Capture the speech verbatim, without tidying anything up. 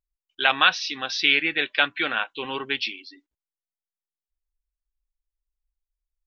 la massima serie del campionato norvegese.